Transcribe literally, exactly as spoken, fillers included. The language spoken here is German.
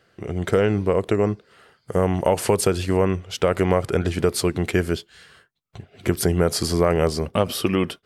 in Köln bei Octagon. Ähm, auch vorzeitig gewonnen, stark gemacht, endlich wieder zurück im Käfig. Gibt's nicht mehr zu sagen. Also absolut.